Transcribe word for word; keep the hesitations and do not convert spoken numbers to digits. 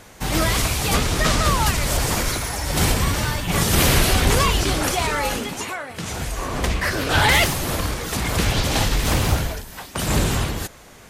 Let's get some more! Legendary! The turret!